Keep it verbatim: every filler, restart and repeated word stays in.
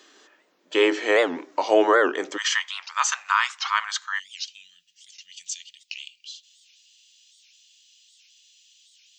gave him a homer in three straight games. And that's the ninth time in his career he's homered for three consecutive games.